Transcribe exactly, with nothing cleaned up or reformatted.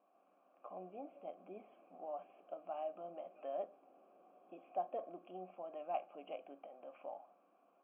Convinced that this was a viable method, it started looking for the right project to tender for.